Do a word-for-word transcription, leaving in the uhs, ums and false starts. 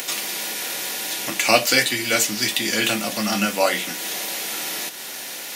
Und tatsächlich lassen sich die Eltern ab und an erweichen.